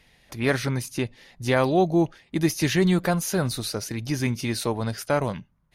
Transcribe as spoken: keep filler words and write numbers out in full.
приверженности диалогу и достижению консенсуса среди заинтересованных сторон.